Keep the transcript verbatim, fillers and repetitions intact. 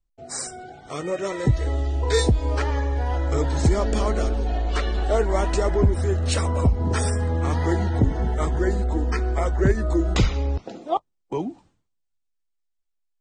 Another legend. A busia powder. And what you want to say, Chaba. Agree, agree, agree. Oh.